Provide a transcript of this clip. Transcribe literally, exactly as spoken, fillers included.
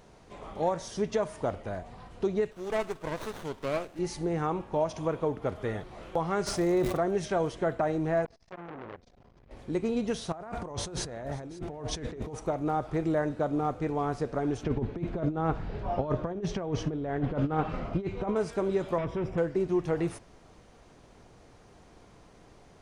और switch off करता है। तो ये पूरा जो प्रोसेस होता है इसमें हम कॉस्ट वर्कआउट करते हैं। वहाँ से प्राइम मिनिस्टर हाउस का टाइम है सेवन मिनट्स, लेकिन ये जो सारा प्रोसेस है हेलीपोर्ट से टेक ऑफ करना, फिर लैंड करना, फिर वहाँ से प्राइम मिनिस्टर को पिक करना और प्राइम मिनिस्टर हाउस में लैंड करना, ये कम से कम ये प्रोसेस थर्टी टू थर्टी